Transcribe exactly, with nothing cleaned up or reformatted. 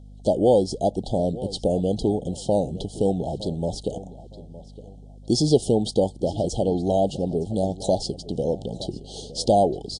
that was, at the time, experimental and foreign to film labs in Moscow. This is a film stock that has had a large number of now classics developed onto: Star Wars,